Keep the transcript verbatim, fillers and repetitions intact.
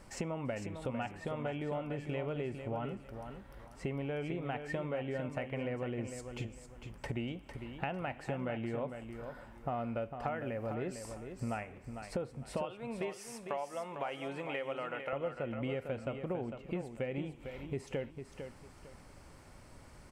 maximum value. So maximum value on this level is one. Similarly, maximum value on second level is three, and maximum value of on the third level is nine. So solving this problem by using level order traversal B F S approach is very straightforward.